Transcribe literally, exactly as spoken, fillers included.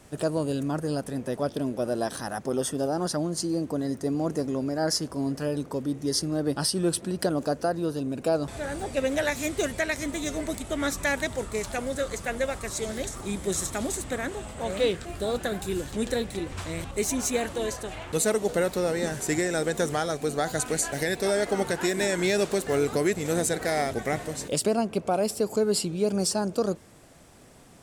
Mercado del Mar de la treinta y cuatro en Guadalajara, pues los ciudadanos aún siguen con el temor de aglomerarse y contraer el COVID diecinueve. Así lo explican locatarios del mercado. Esperando que venga la gente, ahorita la gente llega un poquito más tarde porque estamos de, están de vacaciones y pues estamos esperando. Ok, ¿eh? Todo tranquilo, muy tranquilo. Eh, es incierto esto. No se ha recuperado todavía, siguen las ventas malas, pues bajas, pues. La gente todavía como que tiene miedo pues por el COVID y no se acerca a comprar, pues. Esperan que para este jueves y viernes santo